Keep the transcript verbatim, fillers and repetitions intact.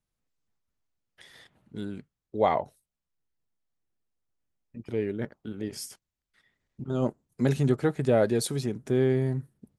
L- Wow, increíble. Listo. Bueno, Melkin, yo creo que ya, ya es suficiente